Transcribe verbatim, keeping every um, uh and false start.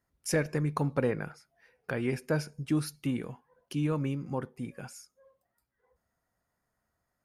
Certe mi komprenas, kaj estas ĵus tio, kio min mortigas.